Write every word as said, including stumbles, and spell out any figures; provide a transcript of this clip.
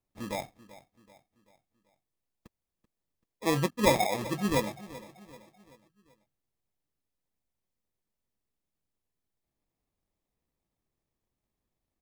我不记得了，我不记得了。